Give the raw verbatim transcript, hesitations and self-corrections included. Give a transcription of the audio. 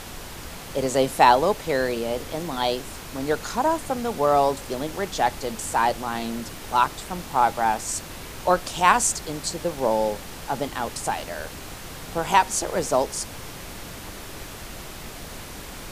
It is a fallow period in life when you're cut off from the world, feeling rejected, sidelined, blocked from progress, or cast into the role of an outsider. Perhaps it results